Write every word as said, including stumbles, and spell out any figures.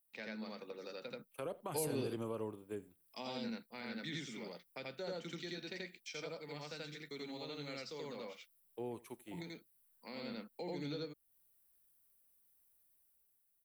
Kendi markaları zaten. Şarap mahzenleri orada mi var orada dedin? Aynen, aynen bir sürü var. Hatta Türkiye'de tek şarap ve mahzencilik bölümü olan üniversite orada var. Oo çok iyi. O gün, aynen. O günü de